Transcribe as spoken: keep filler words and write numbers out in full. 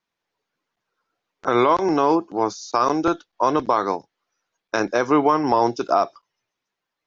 A long note was sounded on a bugle, and everyone mounted up.